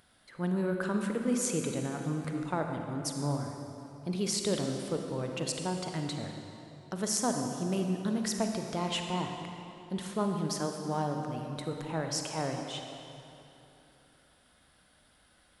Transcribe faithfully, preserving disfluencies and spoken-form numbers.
When we were comfortably seated in our own compartment once more, and he stood on the footboard just about to enter, of a sudden he made an unexpected dash back and flung himself wildly into a Paris carriage.